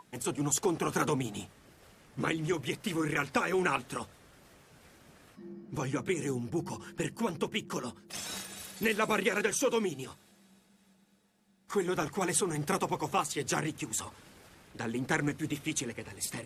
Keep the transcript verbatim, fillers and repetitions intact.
mezzo di uno scontro tra domini. Ma il mio obiettivo in realtà è un altro. Voglio aprire un buco, per quanto piccolo, nella barriera del suo dominio. Quello dal quale sono entrato poco fa si è già richiuso. Dall'interno è più difficile che dall'esterno.